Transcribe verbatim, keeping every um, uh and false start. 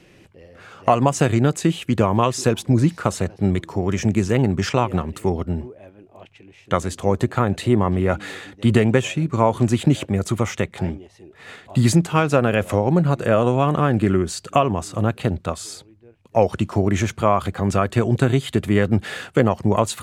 Almas erinnert sich, wie damals selbst Musikkassetten mit kurdischen Gesängen beschlagnahmt wurden. Das ist heute kein Thema mehr. Die Denkbeşi brauchen sich nicht mehr zu verstecken. Diesen Teil seiner Reformen hat Erdogan eingelöst. Almas anerkennt das. Auch die kurdische Sprache kann seither unterrichtet werden, wenn auch nur als